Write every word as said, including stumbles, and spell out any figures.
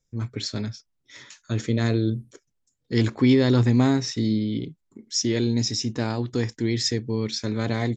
más personas. Al final, él cuida a los demás y si él necesita autodestruirse por salvar a alguien,